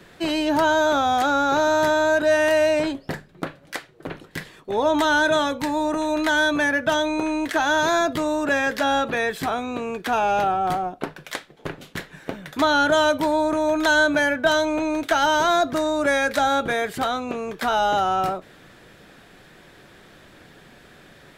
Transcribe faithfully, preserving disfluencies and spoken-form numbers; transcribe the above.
ও মার গুরু নামের ডঙ্কা দূরে যাবে শঙ্কা মার গুরু নামের ডঙ্কা দূরে যাবে শঙ্কা